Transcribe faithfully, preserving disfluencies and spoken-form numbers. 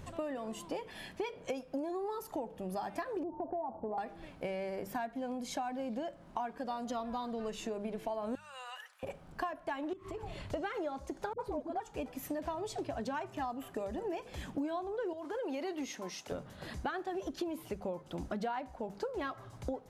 böyle olmuş diye ve e, inanılmaz korktum zaten. Bir de şaka yaptılar. E, Serpil Hanım dışarıdaydı. Arkadan camdan dolaşıyor biri falan. Kalpten gittik ve ben yattıktan sonra o kadar çok etkisinde kalmışım ki acayip kabus gördüm ve uyandığımda yorganım yere düşmüştü. Ben tabii iki misli korktum. Acayip korktum. Yani o